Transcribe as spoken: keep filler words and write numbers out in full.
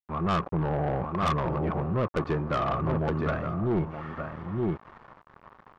な、この、あの、日本のやっぱりジェンダーの問題に、